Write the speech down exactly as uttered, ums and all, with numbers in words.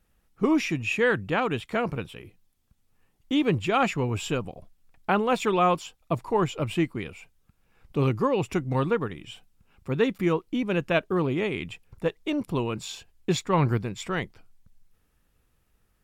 Who should share doubt his competency? Even Joshua was civil, and lesser louts, of course, obsequious, though the girls took more liberties, for they feel even at that early age that influence is stronger than strength.